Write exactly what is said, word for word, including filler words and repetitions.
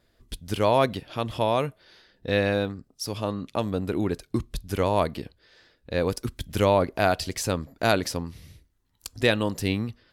uppdrag han har. Eh, så han använder ordet uppdrag. Eh, och ett uppdrag är till exempel är liksom, det är någonting